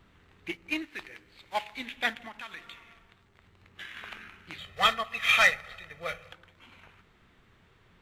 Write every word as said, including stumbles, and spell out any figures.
The incidence of infant mortality is one of the highest in the world.